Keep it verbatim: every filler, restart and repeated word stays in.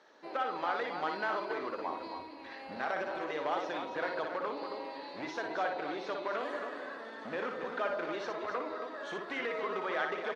மழை மண்ணாக போய்விடுமா? நரகத்தினுடைய வாசல் திறக்கப்படும், விஷக்காற்று வீசப்படும், நெருப்பு காற்று வீசப்படும், சுத்தியிலே கொண்டு போய் அடிக்க